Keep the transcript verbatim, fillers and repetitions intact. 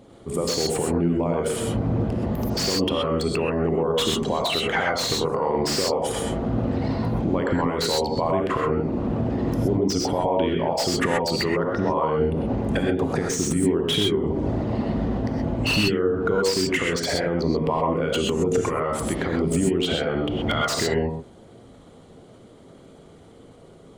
a vessel for new life, sometimes adoring the works with plaster casts of her own self. Like Mayasol's body print, woman's equality also draws a direct line and implicates the viewer too. Here, ghostly traced hands on the bottom edge of the lithograph become the viewer's hand, asking,